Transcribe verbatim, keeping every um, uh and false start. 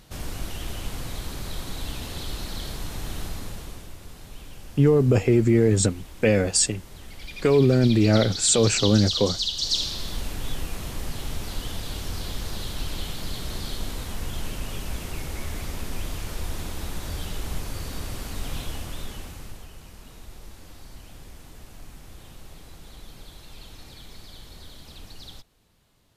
Your behavior is embarrassing. Go learn the art of social intercourse.